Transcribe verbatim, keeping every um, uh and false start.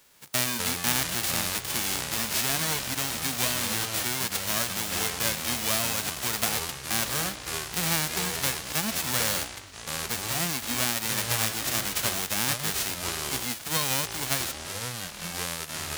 And the answers are the key. In general, if you don't do well in year two, it's hard to uh, do well as a quarterback ever. It happens, but that's rare. But then if you add in a guy who's having trouble with accuracy, if you throw all through high school,